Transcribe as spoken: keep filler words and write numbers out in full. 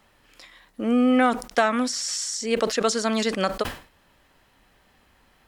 No, tam je potřeba se zaměřit na to,